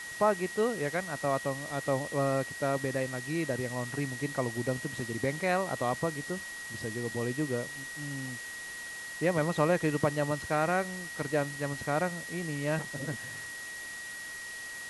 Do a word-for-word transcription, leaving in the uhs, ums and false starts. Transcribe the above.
apa gitu ya kan, atau atau atau uh, kita bedain lagi dari yang laundry, mungkin kalau gudang tuh bisa jadi bengkel atau apa gitu, bisa juga, boleh juga. Hmm. Ya memang soalnya kehidupan zaman sekarang, kerjaan zaman sekarang ini ya